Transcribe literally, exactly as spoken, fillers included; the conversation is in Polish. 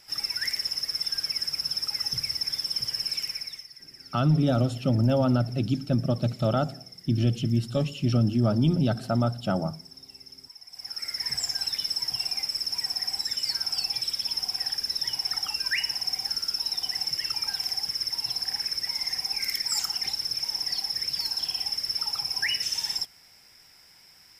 Anglia rozciągnęła nad Egiptem protektorat i w rzeczywistości rządziła nim, jak sama chciała.